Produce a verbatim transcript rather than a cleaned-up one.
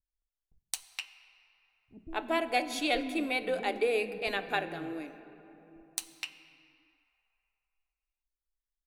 Apar gachiel kimedo adek en apar gang'wen.